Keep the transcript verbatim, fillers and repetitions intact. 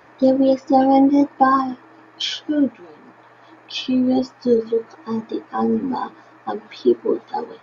They were surrounded by children, curious to look at the animals and people that way.